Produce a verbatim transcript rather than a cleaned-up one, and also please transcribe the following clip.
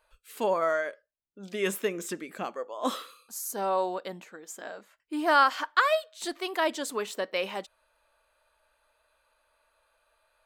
for these things to be comparable. So intrusive. Yeah, I j- think I just wish that they had